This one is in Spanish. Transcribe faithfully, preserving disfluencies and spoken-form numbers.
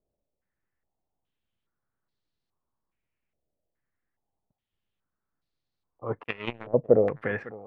Okey, no, pero, pues